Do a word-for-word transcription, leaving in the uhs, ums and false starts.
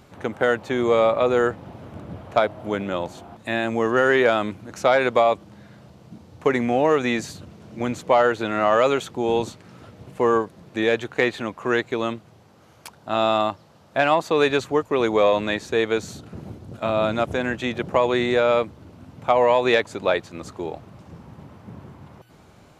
compared to uh, other type windmills. And we're very um, excited about putting more of these wind spires in our other schools for the educational curriculum. Uh, and also they just work really well, and they save us uh, enough energy to probably uh, power all the exit lights in the school.